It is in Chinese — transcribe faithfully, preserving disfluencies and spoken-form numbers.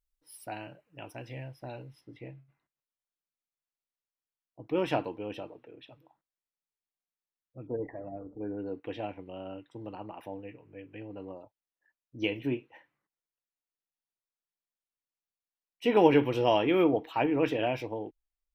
三两三千，三四千。哦，不用小抖，不用小抖，不用小抖。啊，对，开发，对对对，不像什么珠穆朗玛峰那种，没没有那么严峻。这个我就不知道了，因为我爬玉龙雪山的时候，